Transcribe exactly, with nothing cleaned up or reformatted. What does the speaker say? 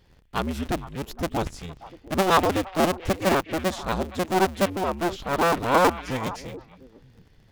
আমি সেটা বুঝতে পারছি এবং আমাদের তরফ থেকে আপনাদের সাহায্য করার জন্য আমরা সারা রাত জেগেছি।